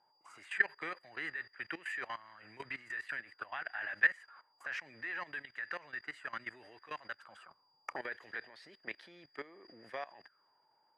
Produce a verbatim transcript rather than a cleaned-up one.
c'est sûr qu'on risque d'être plutôt sur un, une mobilisation électorale à la baisse, sachant que déjà en deux mille quatorze, on était sur un niveau record d'abstention. On va être complètement cynique, mais qui peut ou va en